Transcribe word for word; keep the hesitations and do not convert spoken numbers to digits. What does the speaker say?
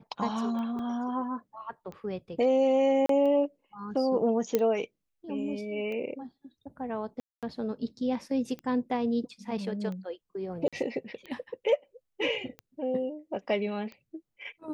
ふたつの子たちがあ。わーっと増えてきて、へえ、あそう、面白い。へ面白い。え。まあ、だから私はその行きやすい時間帯に最初ちょっと行くようにして。うん、わかります。